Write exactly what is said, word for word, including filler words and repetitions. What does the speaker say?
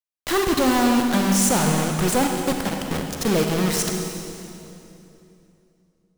Camperdown and Son present the couplet to Lady Rooster.